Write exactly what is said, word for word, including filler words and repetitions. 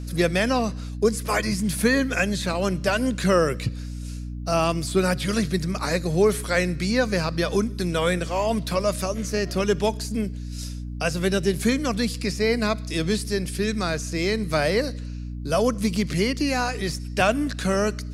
wir Männer uns mal diesen Film anschauen, Dunkirk. Ähm, so natürlich mit dem alkoholfreien Bier. Wir haben ja unten einen neuen Raum, toller Fernseher, tolle Boxen. Also wenn ihr den Film noch nicht gesehen habt, ihr müsst den Film mal sehen, weil laut Wikipedia ist Dunkirk